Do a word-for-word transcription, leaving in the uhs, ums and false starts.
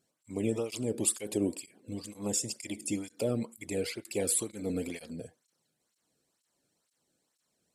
Мы не должны опускать руки, нужно вносить коррективы там, где ошибки особенно наглядны.